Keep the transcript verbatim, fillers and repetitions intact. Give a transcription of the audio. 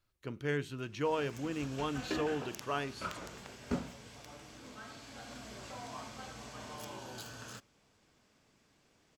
compares to the joy of winning one soul to Christ.